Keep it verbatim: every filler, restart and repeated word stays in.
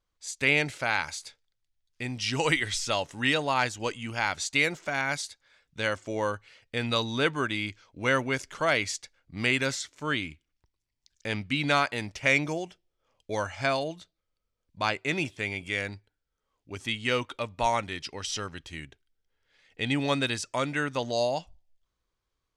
Stand fast. Enjoy yourself. Realize what you have. Stand fast, therefore, in the liberty wherewith Christ made us free, and be not entangled or held by anything again with the yoke of bondage or servitude. Anyone that is under the law